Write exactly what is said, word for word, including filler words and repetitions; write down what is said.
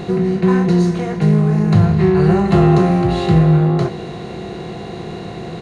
I just can't do it. I love the way you share.